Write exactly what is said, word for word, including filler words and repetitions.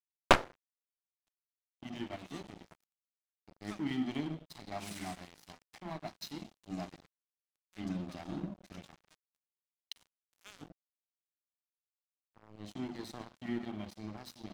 이를 말이죠. 의인들은 자기 아버지 나라에서 표와 같이 응답해 있는 자는 들어가고. 예수님께서 이에 대한 말씀을 하시면